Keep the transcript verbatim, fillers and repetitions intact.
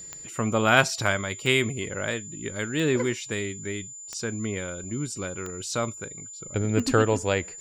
from the last time I came here. I, I really wish they they send me a newsletter or something. So. And then the turtle's like,